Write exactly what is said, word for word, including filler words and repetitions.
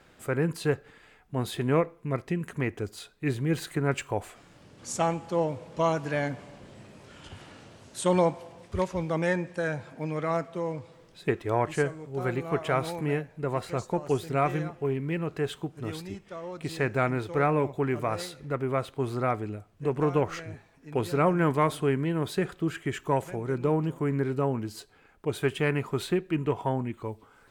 Konference Monsignor Martin Kmetec, izmirski nadškof. Santo Padre, sono profondamente onorato. Sveti oče, v veliko čast mi je, da vas lahko pozdravim v imenu te skupnosti, ki se je danes zbrala okoli vas, da bi vas pozdravila. Dobrodošli. Pozdravljam vas v imenu vseh turških škofov, redovnikov in redovnic, posvečenih oseb in duhovnikov,